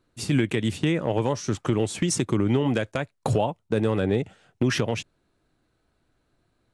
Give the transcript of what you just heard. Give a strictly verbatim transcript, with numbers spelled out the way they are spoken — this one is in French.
difficile de le qualifier. En revanche, ce que l'on suit, c'est que le nombre d'attaques croît d'année en année. Nous, chez Orange,